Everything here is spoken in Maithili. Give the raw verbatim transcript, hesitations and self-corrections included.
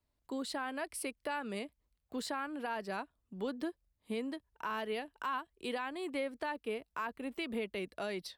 कुषाणक सिक्कामे कुषाण राजा, बुद्ध, हिन्द, आर्य आ ईरानी देवता के आकृति भेटैत अछि।